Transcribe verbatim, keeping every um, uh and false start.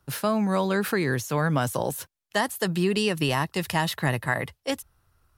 foam roller for your sore muscles. That's the beauty of the Active Cash credit card. It's